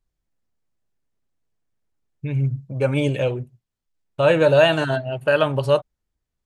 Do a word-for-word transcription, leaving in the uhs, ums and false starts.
جميل قوي. طيب يا لا، انا فعلا انبسطت.